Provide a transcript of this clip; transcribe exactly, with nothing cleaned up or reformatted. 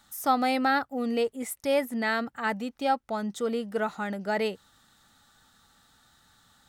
समयमा उनले स्टेज नाम आदित्य पन्चोली ग्रहण गरे।